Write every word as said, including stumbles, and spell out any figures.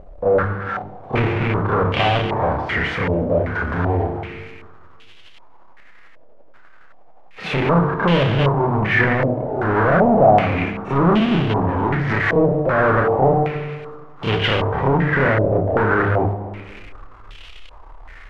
Looking at the time cost or so like to go. So let's go ahead and jump right on through the full article, which I'll post on the portal.